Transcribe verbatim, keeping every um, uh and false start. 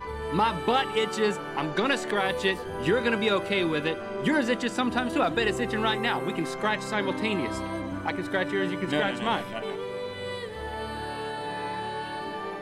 My butt itches, I'm gonna scratch it, you're gonna be okay with it. Yours itches sometimes too, I bet it's itching right now. We can scratch simultaneously. I can scratch yours, you can no, scratch no, no, mine. No, no, no.